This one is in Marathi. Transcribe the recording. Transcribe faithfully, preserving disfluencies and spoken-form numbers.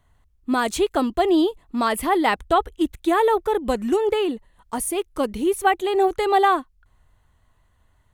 माझी कंपनी माझा लॅपटॉप इतक्या लवकर बदलून देईल असे कधीच वाटले नव्हते मला!